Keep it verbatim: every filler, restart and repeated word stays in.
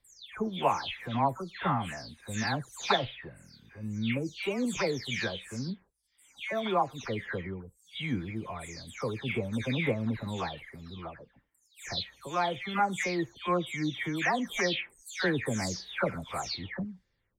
to watch and offer comments and ask questions and make gameplay suggestions. And we often play trivia with you, the audience. So it's a game within a game within a live stream. We love it. Catch the live stream on Facebook, YouTube, and Twitch Thursday night, seven o'clock Eastern.